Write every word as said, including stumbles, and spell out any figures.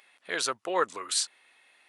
Here's a board loose.